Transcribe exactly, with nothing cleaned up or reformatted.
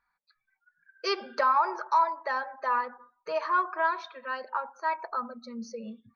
It dawns on them that they have crashed right outside the emergency.